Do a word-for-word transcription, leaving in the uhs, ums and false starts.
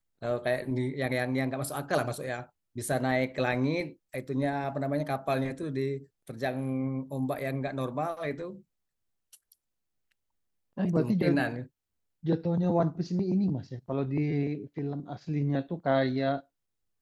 Kalau kayak di, yang yang yang nggak masuk akal lah, masuk ya bisa naik ke langit, itunya apa namanya kapalnya itu diterjang ombak yang nggak normal itu, Oh, itu berarti jat- kemungkinan. jatuhnya One Piece ini ini Mas ya. Kalau di film aslinya tuh kayak